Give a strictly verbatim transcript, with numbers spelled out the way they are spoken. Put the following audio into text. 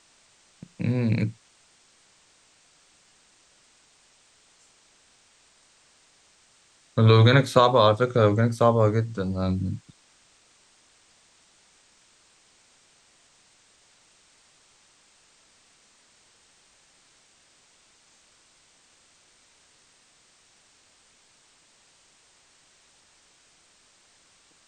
امم. الاورجانيك صعبة على فكرة، الاورجانيك صعبة جدا يعني.